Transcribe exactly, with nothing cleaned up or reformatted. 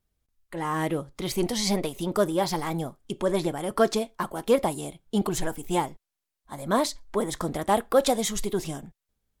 Claro, trescientos sesenta y cinco días al año y puedes llevar el coche a cualquier taller, incluso el oficial. Además, puedes contratar coche de sustitución.